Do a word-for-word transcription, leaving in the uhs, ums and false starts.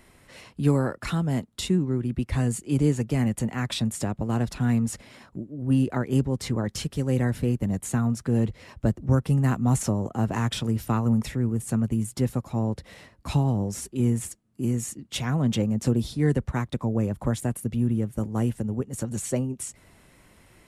your comment too, Rudy, because it is, again, it's an action step. A lot of times we are able to articulate our faith and it sounds good, but working that muscle of actually following through with some of these difficult calls is is challenging. And so to hear the practical way, of course, that's the beauty of the life and the witness of the saints.